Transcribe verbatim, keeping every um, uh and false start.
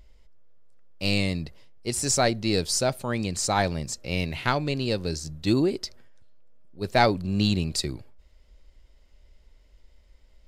And it's this idea of suffering in silence, and how many of us do it without needing to.